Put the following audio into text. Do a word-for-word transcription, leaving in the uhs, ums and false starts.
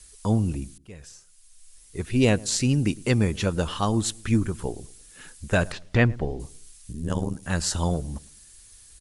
Only guess. If he had seen the image of the house beautiful, that temple known as home,